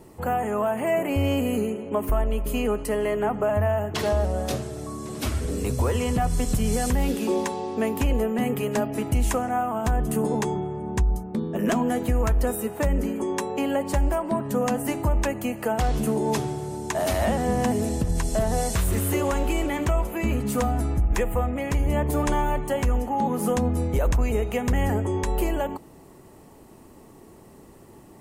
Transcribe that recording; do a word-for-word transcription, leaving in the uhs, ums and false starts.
Kae waheri, mafanikio tele na baraka. Ni kweli napitia mengi, mengine mengi napitishwa na watu. Na unajua hata sipendi, ila changamoto hazikwepe katu. Eh, eh, sisi wengine ndo vichwa vya familia, tuna hata yunguzo ya kuyegemea kila